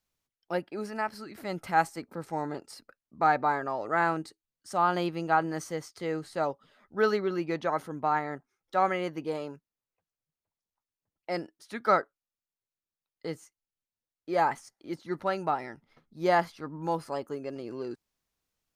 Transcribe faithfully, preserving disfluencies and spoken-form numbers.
Like, it was an absolutely fantastic performance by Bayern all around. Son even got an assist too, so really, really good job from Bayern. Dominated the game. And Stuttgart, it's, yes, it's, you're playing Bayern. Yes, you're most likely going to lose.